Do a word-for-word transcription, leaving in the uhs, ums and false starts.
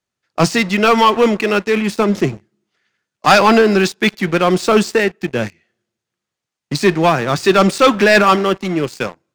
I said, you know, my Oom, can I tell you something? I honor and respect you, but I'm so sad today. He said, why? I said, I'm so glad I'm not in your cell.